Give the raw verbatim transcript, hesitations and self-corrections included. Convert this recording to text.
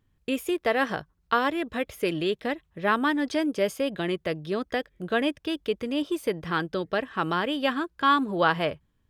इसी तरह आर्यभट्ट से लेकर रामानुजन जैसे गणितज्ञों तक गणित के कितने ही सिद्धांतों पर हमारे यहाँ काम हुआ है।